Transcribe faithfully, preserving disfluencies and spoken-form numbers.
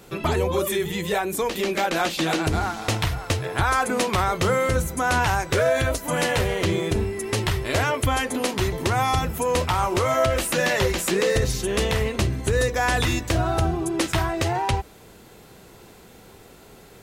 Pas yon côté Viviane, son Kim Kardashian. I do my best, my girlfriend. I'm fine to be proud for our sensation. Take a little.